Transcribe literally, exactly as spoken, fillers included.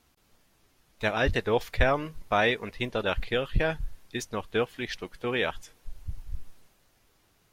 Der alte Dorfkern bei und hinter der Kirche ist noch dörflich strukturiert.